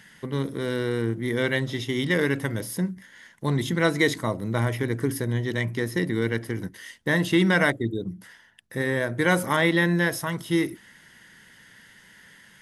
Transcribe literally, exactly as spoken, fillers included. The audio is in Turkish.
Bunu e, bir öğrenci şeyiyle öğretemezsin. Onun için biraz geç kaldın. Daha şöyle kırk sene önce denk gelseydik öğretirdin. Ben şeyi merak ediyorum. E, biraz ailenle sanki